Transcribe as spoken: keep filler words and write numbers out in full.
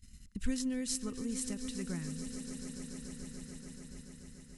The prisoner slowly stepped to the ground.